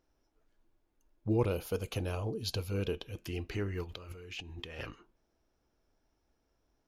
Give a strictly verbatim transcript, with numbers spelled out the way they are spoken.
Water for the canal is diverted at the Imperial Diversion Dam.